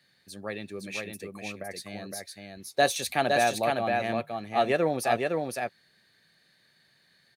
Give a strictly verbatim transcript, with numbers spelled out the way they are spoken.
right into a Michigan State cornerback's hands. hands. That's just kind of bad luck on him. Uh, the other one was uh, the other one was.